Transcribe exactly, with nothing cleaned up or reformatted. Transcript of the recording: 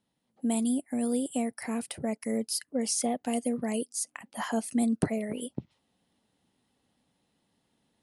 Many early aircraft records were set by the Wrights at the Huffman Prairie.